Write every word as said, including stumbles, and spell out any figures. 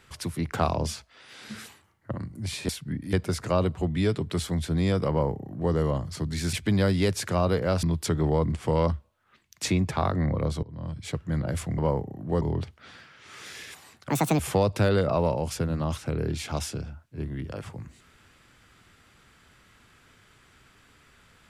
Zu viel Chaos. Ich, ich hätte es gerade probiert, ob das funktioniert, aber whatever. So dieses, ich bin ja jetzt gerade erst Nutzer geworden, vor zehn Tagen oder so. Ne? Ich habe mir ein iPhone geholt. Es hat seine Vorteile, aber auch seine Nachteile. Ich hasse irgendwie iPhone.